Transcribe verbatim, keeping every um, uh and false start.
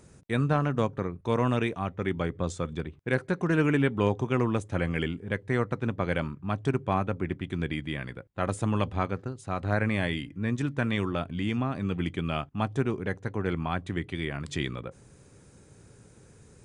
എന്താണ് doctor coronary artery bypass surgery? രക്തക്കുഴലുകളിലെ ബ്ലോക്കുകളുള്ള സ്ഥലങ്ങളിൽ രക്തയോട്ടത്തിന് പകരം മറ്റൊരു പാത പിടിപ്പിക്കുന്ന രീതിയാണിത്. തടസ്സമുള്ള ഭാഗത്ത് സാധാരണയായി നെഞ്ചിൽ തന്നെയുള്ള ലീമ എന്ന് വിളിക്കുന്ന മറ്റൊരു രക്തക്കുഴൽ മാറ്റിവെക്കുകയാണ് ചെയ്യുന്നത്.